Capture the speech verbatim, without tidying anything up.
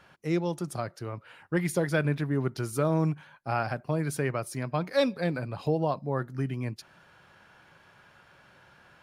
able to talk to him. Ricky Starks had an interview with DAZN, uh, had plenty to say about C M Punk and, and, and a whole lot more leading into